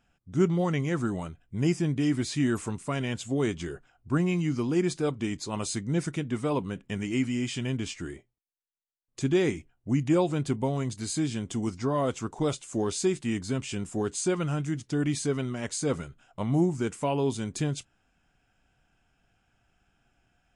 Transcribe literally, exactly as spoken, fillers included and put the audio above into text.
Good morning, everyone. Nathan Davis here from Finance Voyager, bringing you the latest updates on a significant development in the aviation industry. Today, we delve into Boeing's decision to withdraw its request for a safety exemption for its seven thirty-seven MAX seven, a move that follows intense